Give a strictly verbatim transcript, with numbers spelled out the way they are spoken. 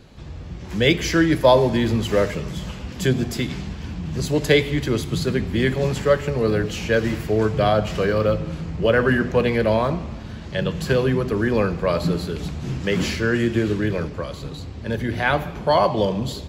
Make sure you follow these instructions to the T. This will take you to a specific vehicle instruction, whether it's Chevy, Ford, Dodge, Toyota, whatever you're putting it on, and it'll tell you what the relearn process is. Make sure you do the relearn process. And if you have problems